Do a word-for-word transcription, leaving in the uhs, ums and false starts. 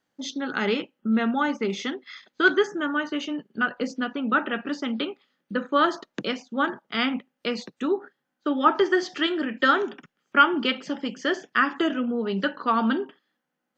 array memoization. So this memoization is nothing but representing the first S one and S two. So what is the string returned from get suffixes after removing the common